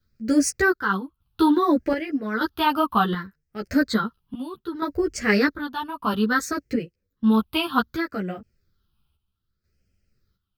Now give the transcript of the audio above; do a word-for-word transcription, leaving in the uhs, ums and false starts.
ଦୁଷ୍ଟ କାଉ ତୁମ ଉପରେ ମଳତ୍ୟାଗ କଲା, ଅଥଚ ମୁଁ ତୁମକୁ ଛାୟା ପ୍ରଦାନ କରିବା ସତ୍ତ୍ୱେ ମୋତେ ହତ୍ୟା କଲ।